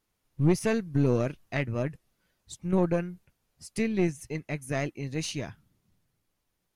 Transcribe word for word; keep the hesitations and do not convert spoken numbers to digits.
Whistleblower Edward Snowden still lives in exile in Russia.